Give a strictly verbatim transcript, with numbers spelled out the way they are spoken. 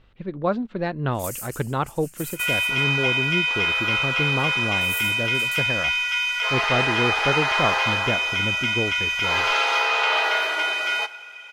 If it wasn't for that knowledge, I could not hope for success any more than you could if you went hunting mountain lions in the desert of Sahara, or tried to lure speckled trout from the depths of an empty goldfish globe.